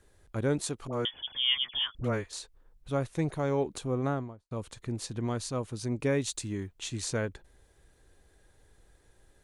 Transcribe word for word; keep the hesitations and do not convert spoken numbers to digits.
I don't suppose place, but I think I ought to allow myself to consider myself as engaged to you, she said.